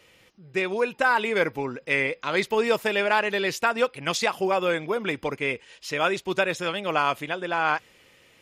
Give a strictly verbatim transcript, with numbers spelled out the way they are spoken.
De vuelta a Liverpool, eh, habéis podido celebrar en el estadio, que no se ha jugado en Wembley porque se va a disputar este domingo la final de la